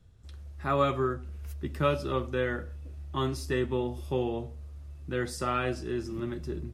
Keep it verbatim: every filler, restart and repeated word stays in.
However, because of their unstable hull, their size is limited.